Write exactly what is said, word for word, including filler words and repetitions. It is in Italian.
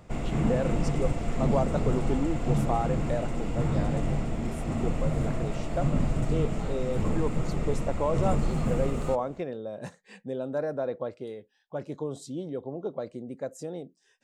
C'è il rischio, ma guarda quello che lui può fare per accompagnare il figlio poi nella crescita. E eh, proprio su questa cosa entrerei un po' anche nel, nell'andare a dare qualche, qualche consiglio, comunque qualche indicazione